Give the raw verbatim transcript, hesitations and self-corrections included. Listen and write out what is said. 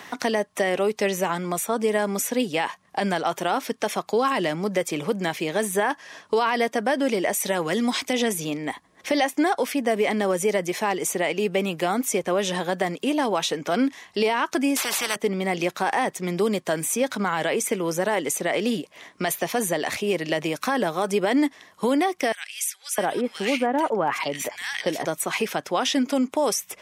نقلت رويترز عن مصادر مصرية أن الأطراف اتفقوا على مدة الهدنة في غزة وعلى تبادل الأسرى والمحتجزين. في الأثناء أفيد بأن وزير الدفاع الإسرائيلي بني غانتس يتوجه غدا إلى واشنطن لعقد سلسلة من اللقاءات من دون التنسيق مع رئيس الوزراء الإسرائيلي، ما استفز الأخير الذي قال غاضبا: هناك رئيس وزراء, رئيس وزراء واحد. تلقت صحيفة واشنطن بوست